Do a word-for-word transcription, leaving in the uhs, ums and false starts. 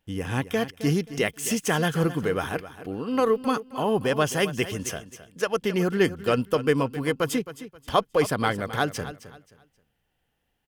यहाँका केही ट्याक्सी चालकहरूको व्यवहार पूर्ण रूपमा अव्यावसायिक देखिन्छ जब तिनीहरूले गन्तव्यमा पुगेपछि थप पैसा माग्न थाल्छन्।